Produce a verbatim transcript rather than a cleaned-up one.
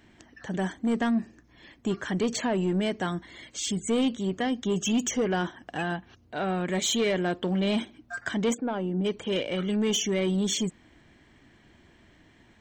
tanda nedang di khandecha yume tang shize gi da geji chola Russia la tongle khandesna yume the elume shue yin shi